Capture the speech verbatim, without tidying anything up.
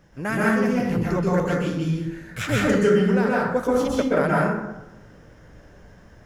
หน้าเล่นทำตัวปกติดีใครจะไปรู้ล่ะว่าเขาคิดแบบนั้น